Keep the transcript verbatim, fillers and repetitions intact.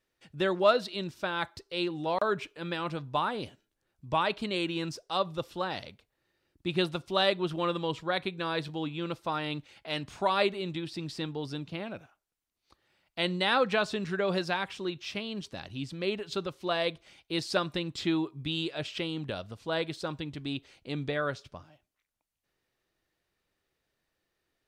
there was, in fact, a large amount of buy-in by Canadians of the flag, because the flag was one of the most recognizable, unifying, and pride-inducing symbols in Canada. And now Justin Trudeau has actually changed that. He's made it so the flag is something to be ashamed of. The flag is something to be embarrassed by.